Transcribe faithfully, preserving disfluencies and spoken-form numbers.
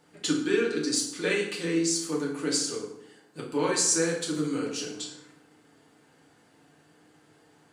To build a display case for the crystal, the boy said to the merchant,